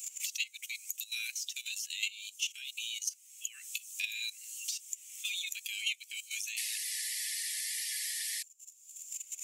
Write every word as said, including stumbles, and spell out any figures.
stay between the last, who is a Chinese orc, and oh, Yumiko, Yumiko, who is a